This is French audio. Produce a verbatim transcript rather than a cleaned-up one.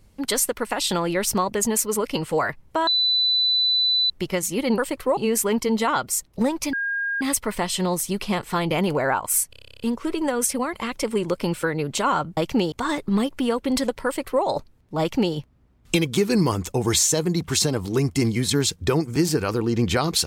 Just the professional your small business was looking for. But because you didn't perfect role, use LinkedIn Jobs. LinkedIn has professionals you can't find anywhere else, including those who aren't actively looking for a new job, like me, but might be open to the perfect role, like me. In a given month, over seventy percent of LinkedIn users don't visit other leading job sites.